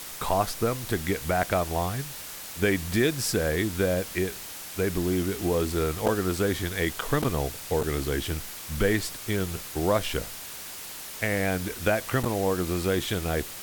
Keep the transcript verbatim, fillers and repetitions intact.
cost them to get back online. They did say that it, they believe it was an organization, a criminal organization based in Russia. And that criminal organization, I